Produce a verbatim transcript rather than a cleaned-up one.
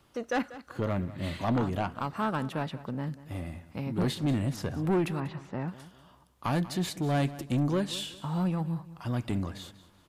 진짜요? 그런 예, 과목이라. 아, 화학 안 좋아하셨구나. 예, 예, 열심히는 했어요. 뭘 좋아하셨어요? I just liked English. 아, 영어. I liked English.